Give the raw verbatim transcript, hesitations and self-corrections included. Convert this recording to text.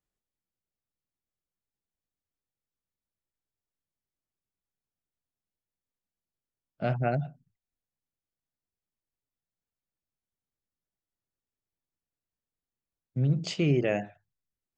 Aham. Mentira.